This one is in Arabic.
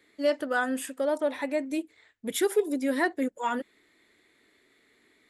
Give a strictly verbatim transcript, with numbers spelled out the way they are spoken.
اللي هي بتبقى عن الشوكولاتة والحاجات دي، بتشوفي الفيديوهات بيبقوا عاملين